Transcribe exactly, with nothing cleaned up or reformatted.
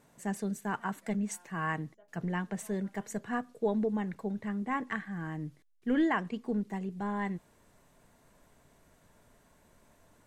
ประชาชนชาวอัฟกานิสถานกําลังเผชิญกับสภาพความบ่มั่นคงทางด้านอาหารลุ้นหลังที่กลุ่มตาลิบาน